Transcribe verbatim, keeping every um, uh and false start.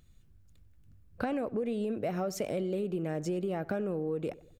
Kano ɓuri yimɓe Hausa en leydi Najeriya. Kano wodi